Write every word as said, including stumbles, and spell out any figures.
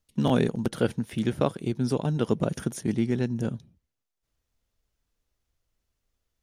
neu und betreffen vielfach ebenso andere beitrittswillige Länder.